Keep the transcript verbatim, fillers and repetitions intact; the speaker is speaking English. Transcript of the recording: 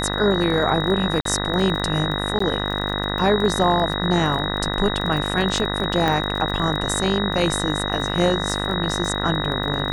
earlier I would have explained to him fully. I resolved now to put my friendship for Jack upon the same basis as his for Missus Underwood.